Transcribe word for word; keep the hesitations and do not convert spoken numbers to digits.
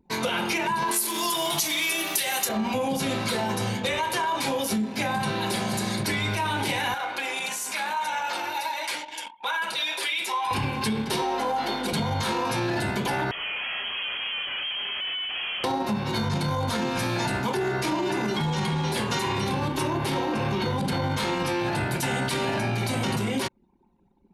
Пока звучит эта музыка, эта музыка, ты ко мне близка. What do we want to do?